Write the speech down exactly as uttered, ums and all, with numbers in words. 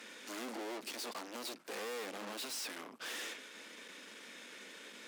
울고 계속 안 놔줬대 라고 하셨어요.